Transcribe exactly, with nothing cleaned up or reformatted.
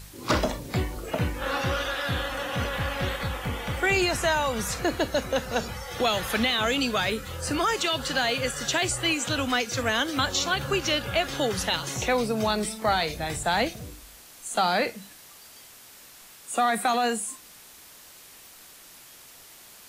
Free yourselves. Well, for now anyway. So my job today is to chase these little mates around, much like we did at Paul's house. Kills in one spray, they say. So, sorry fellas,